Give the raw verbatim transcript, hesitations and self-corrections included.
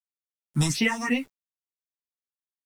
召し上がれ。